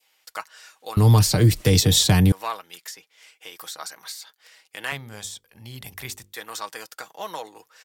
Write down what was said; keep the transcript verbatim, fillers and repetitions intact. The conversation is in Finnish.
jotka on omassa yhteisössään jo valmiiksi heikossa asemassa. Ja näin myös niiden kristittyjen osalta, jotka on ollut